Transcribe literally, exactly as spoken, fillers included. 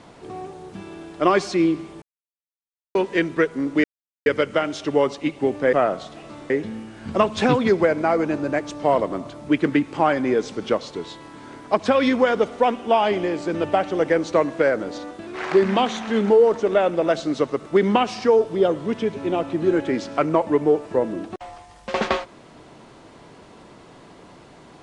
And I see in Britain we have advanced towards equal pay fast. And I'll tell you where now and in the next Parliament we can be pioneers for justice. I'll tell you where the front line is in the battle against unfairness. We must do more to learn the lessons of the... We must show we are rooted in our communities and not remote from them.